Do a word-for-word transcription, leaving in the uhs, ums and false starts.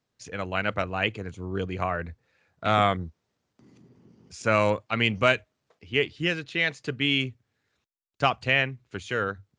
in a lineup I like, and it's really hard. Um, so I mean, but he he has a chance to be top ten for sure.